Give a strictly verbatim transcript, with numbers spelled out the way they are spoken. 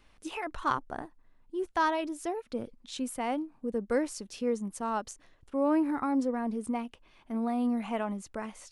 "Dear Papa, you thought I deserved it," she said, with a burst of tears and sobs, throwing her arms around his neck and laying her head on his breast.